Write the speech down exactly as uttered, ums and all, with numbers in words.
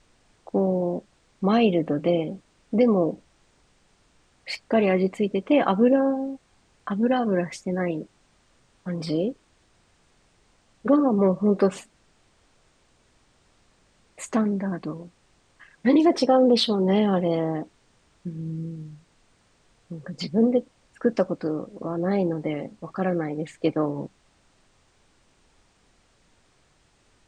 こう、マイルドで、でも、しっかり味ついてて、油、油油してない感じが、もうほんとス、スタンダード。何が違うんでしょうね、あれ。うん。なんか自分で作ったことはないので、わからないですけど、